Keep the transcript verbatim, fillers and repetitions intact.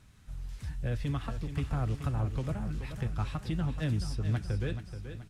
في محطة قطار القلعة الكبرى. الحقيقة حطيناهم أمس المكتبات